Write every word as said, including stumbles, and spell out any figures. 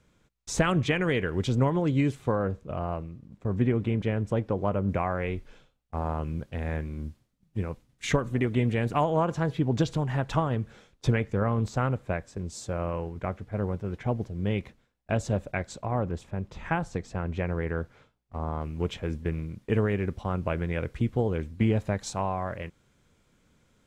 Sound generator, which is normally used for um, for video game jams like the Ludum Dare, um, and you know, short video game jams. A lot of times people just don't have time to make their own sound effects, and so Doctor Petter went through the trouble to make S F X R, this fantastic sound generator, um, which has been iterated upon by many other people. There's B F X R and